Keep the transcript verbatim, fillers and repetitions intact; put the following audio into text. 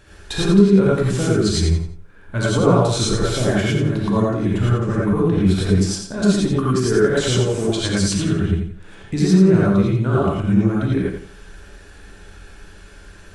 'Tis the duty of a confederacy, as well to suppress faction and to guard the internal tranquility of states as to increase their external force and security, is in reality not a new idea.